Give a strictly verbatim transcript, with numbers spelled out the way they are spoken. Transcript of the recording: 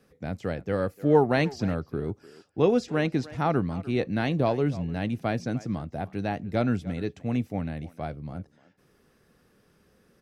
That's right. There are four ranks in our crew. Lowest rank is Powder Monkey at nine dollars and ninety-five cents a month. After that, Gunner's Mate at twenty-four ninety-five a month.